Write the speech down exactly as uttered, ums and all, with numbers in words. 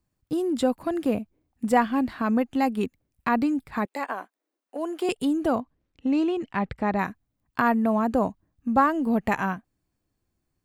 ᱤᱧ ᱡᱚᱠᱷᱚᱱ ᱜᱮ ᱡᱟᱦᱟᱱ ᱦᱟᱢᱮᱴ ᱞᱟᱹᱜᱤᱫ ᱟᱹᱰᱤᱧ ᱠᱷᱟᱴᱟᱜᱼᱟ ᱩᱱᱜᱮ ᱤᱧ ᱫᱚ ᱞᱤᱞᱤᱧ ᱟᱴᱠᱟᱨᱟ ᱟᱨ ᱱᱚᱶᱟ ᱫᱚ ᱵᱟᱝ ᱜᱷᱚᱴᱟᱜᱼᱟ ᱾